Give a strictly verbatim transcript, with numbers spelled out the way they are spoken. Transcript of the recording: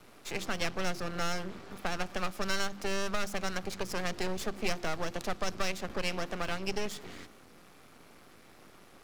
és nagyjából azonnal felvettem a fonalat. Valószínűleg annak is köszönhető, hogy sok fiatal volt a csapatban, és akkor én voltam a rangidős.